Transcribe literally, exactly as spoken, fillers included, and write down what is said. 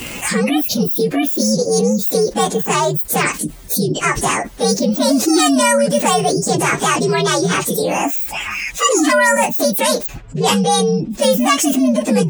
Congress can supersede any state that decides not to opt out. They can say, yeah, no, we decided that you can't opt out anymore, now you have to do this. So just tell all that states' rights. And then there's actually something that the